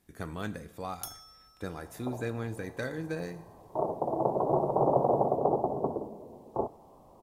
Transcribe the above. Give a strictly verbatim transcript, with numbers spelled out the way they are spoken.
Come Monday, fly. Then like Tuesday, Wednesday, Thursday.